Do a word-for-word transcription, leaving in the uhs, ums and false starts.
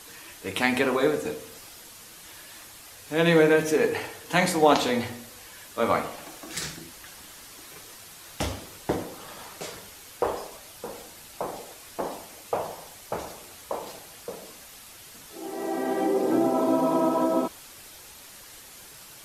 They can't get away with it. Anyway, that's it. Thanks for watching. Bye bye.